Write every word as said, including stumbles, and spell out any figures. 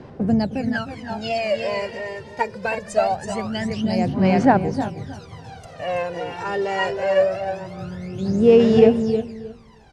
Bo na pewno nie e, tak bardzo zewnętrzne jak moja zawód, ale e, jej